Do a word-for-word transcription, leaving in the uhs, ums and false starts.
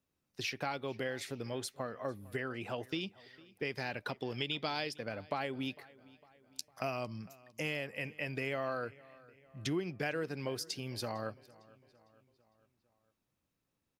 The Chicago Bears, for the most part, are very healthy. They've had a couple of mini buys. They've had a bye week. Um, and, and, and they are doing better than most teams are.